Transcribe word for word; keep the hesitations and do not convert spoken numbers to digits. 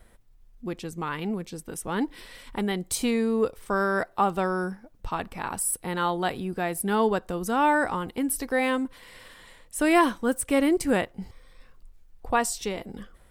which is mine, which is this one, and then two for other podcasts. And I'll let you guys know what those are on Instagram. So yeah, let's get into it. Question: